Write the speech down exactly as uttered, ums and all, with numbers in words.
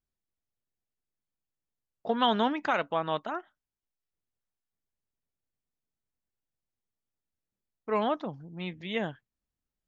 Como é o nome, cara, pra anotar? Pronto, me envia.